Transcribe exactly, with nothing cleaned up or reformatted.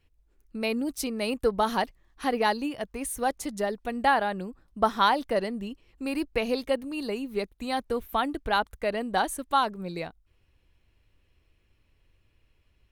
ਮੈਨੂੰ ਚੇਨੱਈ ਤੋਂ ਬਾਹਰ ਹਰਿਆਲੀ ਅਤੇ ਸਵੱਛ ਜਲ ਭੰਡਾਰਾਂ ਨੂੰ ਬਹਾਲ ਕਰਨ ਦੀ ਮੇਰੀ ਪਹਿਲਕਦਮੀ ਲਈ ਵਿਅਕਤੀਆਂ ਤੋਂ ਫੰਡ ਪ੍ਰਾਪਤ ਕਰਨ ਦਾ ਸੁਭਾਗ ਮਿਲਿਆ।